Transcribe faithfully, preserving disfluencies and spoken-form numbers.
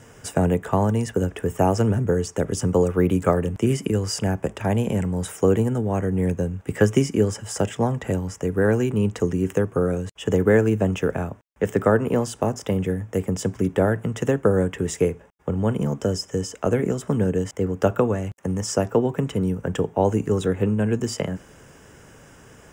founded colonies with up to a thousand members that resemble a reedy garden. These eels snap at tiny animals floating in the water near them. Because these eels have such long tails, they rarely need to leave their burrows, so they rarely venture out. If the garden eel spots danger, they can simply dart into their burrow to escape. When one eel does this, other eels will notice, they will duck away, and this cycle will continue until all the eels are hidden under the sand.